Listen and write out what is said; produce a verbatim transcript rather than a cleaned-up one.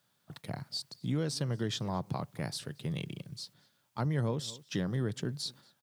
Podcast, the U S Immigration Law Podcast for Canadians. I'm your host, Jeremy Richards.